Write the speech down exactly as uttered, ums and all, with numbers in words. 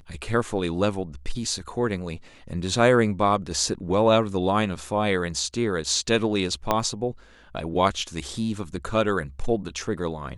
I carefully leveled the piece accordingly, and desiring Bob to sit well out of the line of fire and steer as steadily as possible, I watched the heave of the cutter and pulled the trigger line.